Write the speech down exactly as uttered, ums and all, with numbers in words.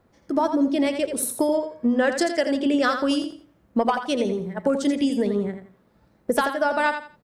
तो बहुत मुमकिन है कि उसको नर्चर करने के लिए यहाँ कोई मौके नहीं है, अपॉर्चुनिटीज़ नहीं है। मिसाल के तौर पर आप